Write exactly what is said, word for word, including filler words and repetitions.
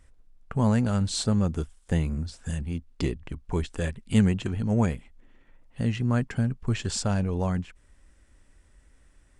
dwelling on some of the things that he did to push that image of him away, as you might try to push aside a large